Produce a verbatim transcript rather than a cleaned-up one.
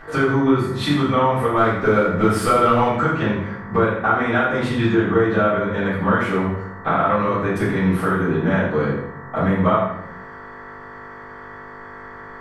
Who was she was known for like the the Southern home cooking, but I mean I think she just did a great job in, in the commercial. I don't know if they took it any further than that, but I mean Bob.